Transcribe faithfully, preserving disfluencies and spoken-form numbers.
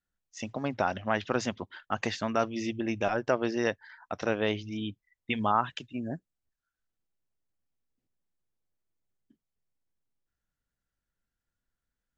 sem comentários. Mas, por exemplo, a questão da visibilidade, talvez é através de, de marketing, né?